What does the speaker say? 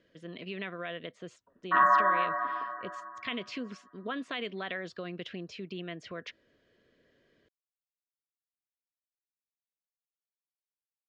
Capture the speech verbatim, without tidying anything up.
And if you've never read it, it's this, you know, story of, it's kind of two one-sided letters going between two demons who are